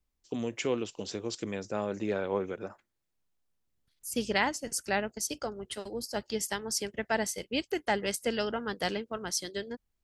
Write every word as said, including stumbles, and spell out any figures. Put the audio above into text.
mucho los consejos que me has dado el día de hoy, ¿verdad? Sí, gracias, claro que sí, con mucho gusto. Aquí estamos siempre para servirte. Tal vez te logro mandar la información de una